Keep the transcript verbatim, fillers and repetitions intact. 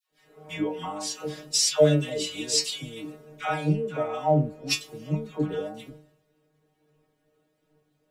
Biomassa são energias que ainda há um custo muito grande.